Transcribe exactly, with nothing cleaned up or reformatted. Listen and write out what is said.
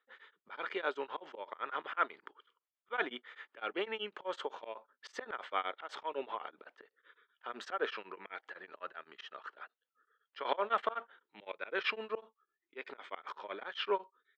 برخی از اونها واقعا هم همین بود. ولی در بین این پاسخها سه نفر از خانم‌ها البته همسرشون رو مردترین آدم میشناختن. چهار نفر مادرشون رو، یک نفر خالش رو،